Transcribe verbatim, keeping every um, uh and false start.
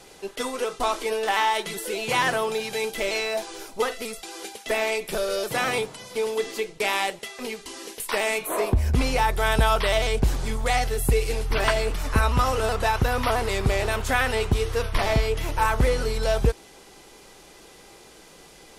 Through the parking lot, you see I don't even care what these think, cause I ain't f***ing with your goddamn you stank. See, me I grind all day, you rather sit and play. I'm all about the money, man, I'm trying to get the pay. I really love the